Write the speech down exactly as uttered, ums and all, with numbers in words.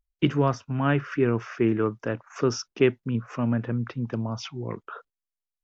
It was my fear of failure that first kept me from attempting the masterwork.